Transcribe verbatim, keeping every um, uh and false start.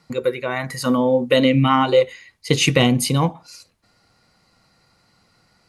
praticamente sono bene e male, se ci pensi, no?